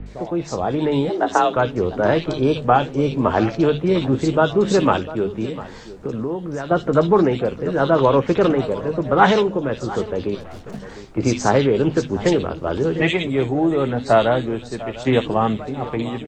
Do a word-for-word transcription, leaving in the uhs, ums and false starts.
तो कोई सवाल ही नहीं है। बस आपका जो होता है कि एक बात एक महल की होती है, दूसरी बात दूसरे महल की होती है, तो लोग ज्यादा तदब्बुर नहीं करते, ज्यादा गौर व फिक्र नहीं करते, तो बज़ाहिर उनको महसूस होता है कि किसी साहिब इल्म से पूछेंगे बात वाज़ेह हो जाएगी। लेकिन यहूद और नसारा जो इससे पिछली अक़वाम थी,